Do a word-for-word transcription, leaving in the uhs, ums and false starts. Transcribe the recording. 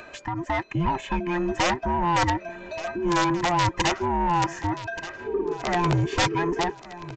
Estamos aqui chegando agora. E ainda é pra você. Aí, chegamos aqui.